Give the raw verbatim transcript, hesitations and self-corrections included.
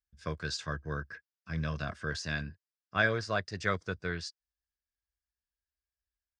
focused hard work. I know that firsthand. I always like to joke that there's